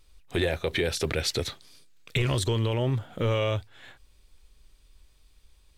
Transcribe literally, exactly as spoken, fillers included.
hogy elkapja ezt a Brestet? Én azt gondolom,